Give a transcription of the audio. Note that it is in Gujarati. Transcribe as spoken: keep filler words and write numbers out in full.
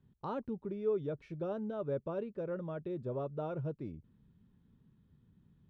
આ ટુકડીઓ યક્ષગાનના વેપારીકરણ માટે જવાબદાર હતી.